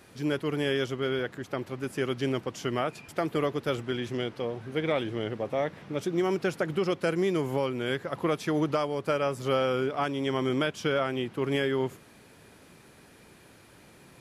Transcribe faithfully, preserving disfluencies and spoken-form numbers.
Rodzinne turnieje, żeby jakąś tam tradycję rodzinną podtrzymać. W tamtym roku też byliśmy, to wygraliśmy chyba, tak? Znaczy nie mamy też tak dużo terminów wolnych. Akurat się udało teraz, że ani nie mamy meczy, ani turniejów.